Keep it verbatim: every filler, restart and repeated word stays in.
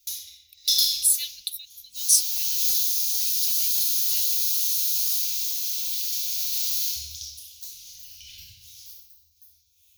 Ils servent trois provinces au Canada, le Québec, l'Alberta et l'Ontario.